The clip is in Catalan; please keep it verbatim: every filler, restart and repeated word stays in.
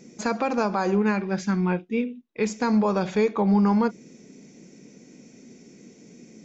Passar per davall un arc de Sant Martí és tan bo de fer com un home.